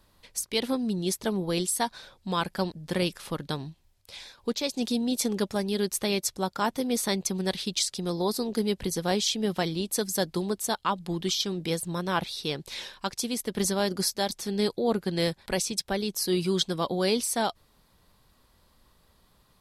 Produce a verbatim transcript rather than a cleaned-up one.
с первым министром Уэльса Марком Дрейкфордом. Участники митинга планируют стоять с плакатами с антимонархическими лозунгами, призывающими валлийцев задуматься о будущем без монархии. Активисты призывают государственные органы просить полицию Южного Уэльса